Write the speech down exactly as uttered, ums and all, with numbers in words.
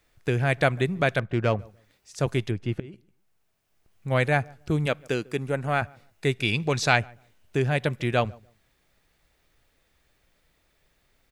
từ hai trăm đến ba trăm triệu đồng sau khi trừ chi phí. Ngoài ra, thu nhập từ kinh doanh hoa, cây kiểng bonsai từ hai trăm triệu đồng.